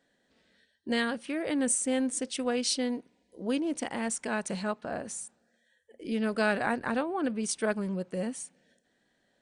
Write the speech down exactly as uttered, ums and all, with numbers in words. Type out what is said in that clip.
Now, if you're in a sin situation, we need to ask God to help us. You know, God, I, I don't want to be struggling with this.